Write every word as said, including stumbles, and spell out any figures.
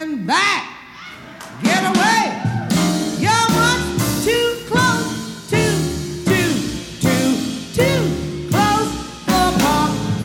back. Get away. You're much too close, too, too, too, too